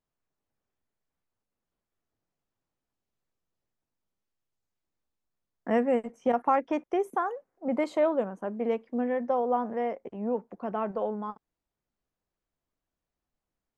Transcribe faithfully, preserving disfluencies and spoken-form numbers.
Evet ya, fark ettiysen bir de şey oluyor mesela Black Mirror'da olan ve yuh bu kadar da olmaz